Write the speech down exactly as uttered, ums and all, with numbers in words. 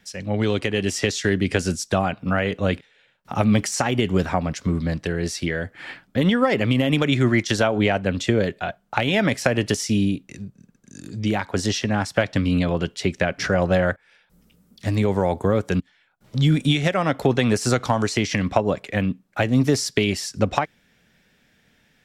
when we look at it as history because it's done, right? Like, I'm excited with how much movement there is here. And you're right. I mean, anybody who reaches out, we add them to it. I, I am excited to see the acquisition aspect and being able to take that trail there and the overall growth. And you you hit on a cool thing. This is a conversation in public. And I think this space, the podcast,